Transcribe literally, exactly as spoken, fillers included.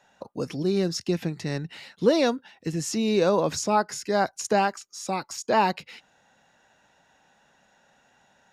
with Liam Skiffington. Liam is the C E O of Sock Stacks, Sock Stack.